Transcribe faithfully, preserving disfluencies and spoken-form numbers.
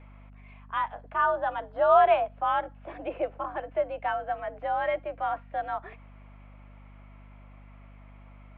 A causa maggiore, forza di forze di causa maggiore ti possono